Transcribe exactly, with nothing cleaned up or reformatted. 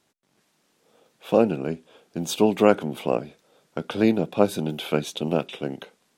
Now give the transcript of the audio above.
Finally, install Dragonfly, a cleaner Python interface to NatLink.